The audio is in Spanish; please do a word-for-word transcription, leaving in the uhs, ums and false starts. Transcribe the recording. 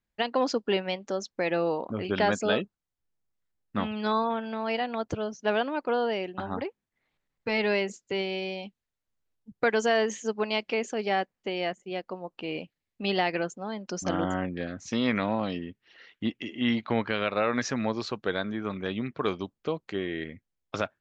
Eran como suplementos, pero ¿Los el del caso, MetLife? No. no, no eran otros. La verdad no me acuerdo del Ajá. nombre, pero este, pero o sea, se suponía que eso ya te hacía como que milagros, ¿no? En tu salud. Ah, ya. Sí, ¿no? Y, y, y y como que agarraron ese modus operandi donde hay un producto que, o sea,